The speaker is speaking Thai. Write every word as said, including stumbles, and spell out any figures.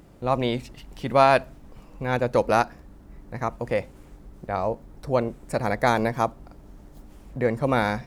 รอบนี้คิดว่าน่าจะจบแล้วนะครับโอเคเดี๋ยวทวนสถานการณ์นะครับเดินเข้ามา